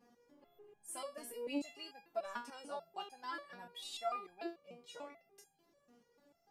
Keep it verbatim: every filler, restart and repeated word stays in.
Serve this immediately with parathas or butter naan and I'm sure you will enjoy it.